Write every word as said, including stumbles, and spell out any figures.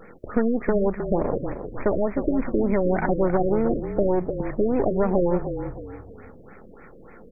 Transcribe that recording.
pre-drilled holes. So as you can see here, I was already poured three of the holes